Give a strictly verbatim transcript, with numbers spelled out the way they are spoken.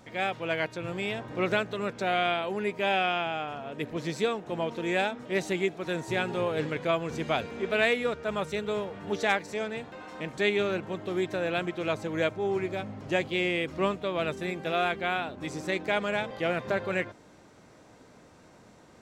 Acá por la gastronomía, por lo tanto nuestra única disposición como autoridad es seguir potenciando el mercado municipal y para ello estamos haciendo muchas acciones, entre ellos desde el punto de vista del ámbito de la seguridad pública, ya que pronto van a ser instaladas acá dieciséis cámaras que van a estar conectadas.